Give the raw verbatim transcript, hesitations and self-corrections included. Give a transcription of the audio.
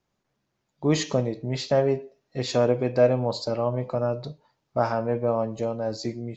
گوش کنید! می شنوید اشاره به در مستراح می کند و همه به آنجا نزدیک می شوند.